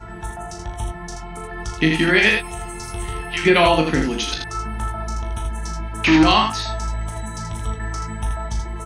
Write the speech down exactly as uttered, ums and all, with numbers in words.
If you're it, you get all the privileges. If you're not,